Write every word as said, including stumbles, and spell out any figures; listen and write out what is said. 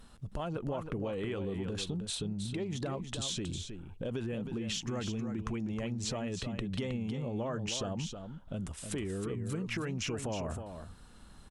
The pilot walked away a little distance and gazed out to sea, evidently struggling between the anxiety to gain a large sum and the fear of venturing so far.